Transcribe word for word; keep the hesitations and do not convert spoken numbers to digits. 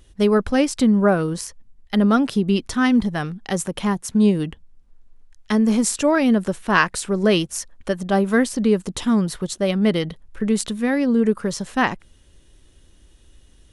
They were placed in rows, and a monkey beat time to them as the cats mewed. And the historian of the facts relates that the diversity of the tones which they emitted produced a very ludicrous effect.